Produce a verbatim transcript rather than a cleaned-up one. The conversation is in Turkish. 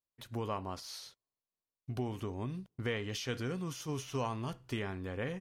bulamaz. Bulduğun ve yaşadığın hususu anlat diyenlere